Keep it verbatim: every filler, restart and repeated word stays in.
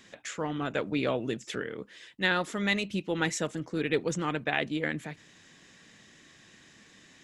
trauma that we all live through. Now, for many people, myself included, it was not a bad year. In fact,